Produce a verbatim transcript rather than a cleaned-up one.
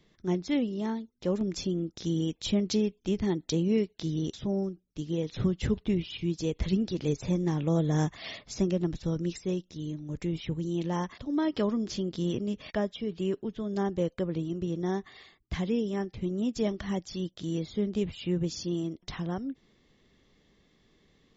Nganzuyang Gyurumching ki Chenji Ditan Jeyu ki Song Dige Chu Chukdu Xuje Tringi Le Chena Lola Sengenamso Mixe ki Ngoju Shuyin La Tongma Gyurumching ki ni Gachu Li Uzunambe Gabli Yimbi na Tari Yang Tunyi Jian Kaji ki Sundip Shubishin Chalam